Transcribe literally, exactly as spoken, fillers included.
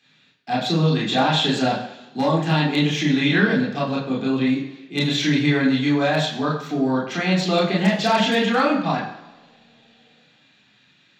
Absolutely. Josh is a longtime industry leader in the public mobility industry here in the U S, worked for Transloc, and had, Josh, you had your own pod.